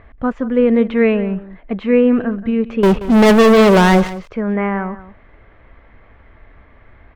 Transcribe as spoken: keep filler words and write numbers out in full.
possibly in a dream, a dream of beauty never realized till now.